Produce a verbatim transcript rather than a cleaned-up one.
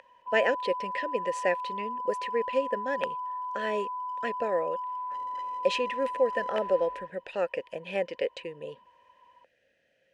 My object in coming this afternoon was to repay the money I, I borrowed, and she drew forth an envelope from her pocket and handed it to me.